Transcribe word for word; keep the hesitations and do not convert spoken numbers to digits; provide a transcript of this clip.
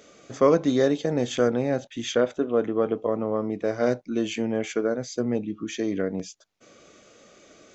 اتفاق دیگری که نشانهای از پیشرفت والیبال بانوان می‌دهد، لژیونر شدن سه ملی‌پوش ایرانی است.